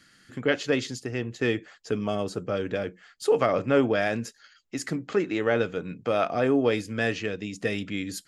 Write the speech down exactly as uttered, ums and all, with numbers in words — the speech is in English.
Congratulations to him too, to Miles Abodo, sort of out of nowhere. And it's completely irrelevant, but I always measure these debuts